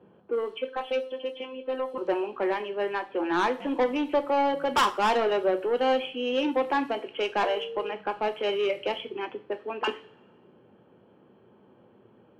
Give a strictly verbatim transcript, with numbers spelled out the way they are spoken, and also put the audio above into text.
circa șaisprezece mii de locuri de muncă la nivel național. Sunt convinsă că, că da, că are o legătură și e important pentru cei care își pornesc afaceri chiar și din aceste fonduri